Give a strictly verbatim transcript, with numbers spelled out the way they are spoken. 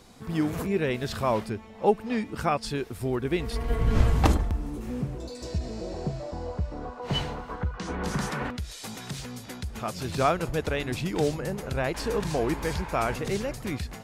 Kampioen Irene Schouten. Ook nu gaat ze voor de winst. Gaat ze zuinig met haar energie om en rijdt ze een mooi percentage elektrisch.